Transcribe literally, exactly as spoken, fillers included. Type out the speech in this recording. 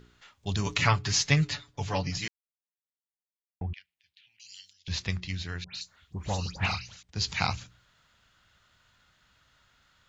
We'll do a count distinct over all these users. We'll get the total number of distinct users who follow the path, this path.